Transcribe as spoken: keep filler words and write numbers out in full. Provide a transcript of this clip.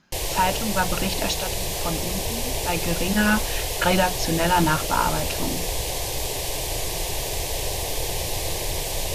Zeitung war Berichterstattung von unten bei geringer redaktioneller Nachbearbeitung.